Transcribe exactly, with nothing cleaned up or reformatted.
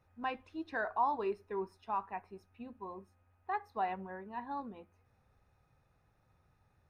My teacher always throws chalk at his pupils, that's why I'm wearing a helmet.